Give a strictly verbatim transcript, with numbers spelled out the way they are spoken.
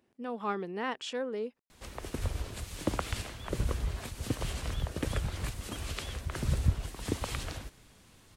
No harm in that, surely.